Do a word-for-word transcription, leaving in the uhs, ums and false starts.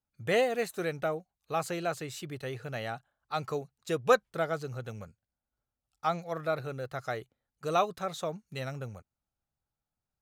बे रेस्टुरेन्टाव लासै-लासै सिबिथाय होनाया आंखौ जोबोद रागा जोंहोदोंमोन। आं अर्डार होनो थाखाय गोलावथार सम नेनांदोंमोन।